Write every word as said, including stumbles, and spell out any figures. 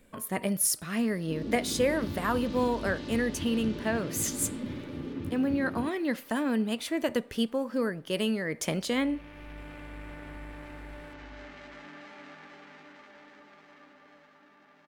that inspire you, that share valuable or entertaining posts. And when you're on your phone, make sure that the people who are getting your attention